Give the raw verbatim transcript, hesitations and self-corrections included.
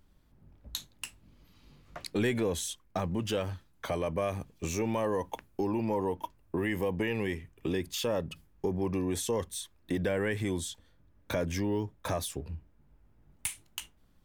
Lagos, Abuja, Calabar, Zuma Rock, Olumo Rock, River Benue, Lake Chad, Obudu Resort, Idare Hills, Kajuru Castle.